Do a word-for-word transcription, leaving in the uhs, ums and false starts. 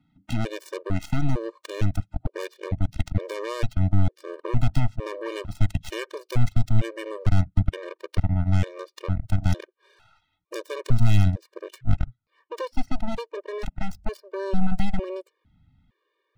перед собой цель новых клиентов, покупателей, он будет рекомендовать, он будет готов на более высокий чек, сделать что-то любимый бренд, например, который онлайн настроен и так далее. Это энтузиазм, короче. Ну, то есть, если говорить, например, про способы модель